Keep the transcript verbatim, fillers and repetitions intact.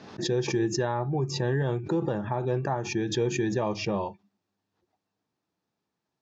哲学家，目前任哥本哈根大学哲学教授。